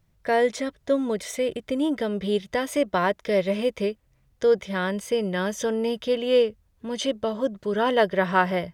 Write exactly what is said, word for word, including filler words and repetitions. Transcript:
कल जब तुम मुझसे इतनी गंभीरता से बात कर रहे थे तो ध्यान से न सुनने के लिए मुझे बहुत बुरा लग रहा है।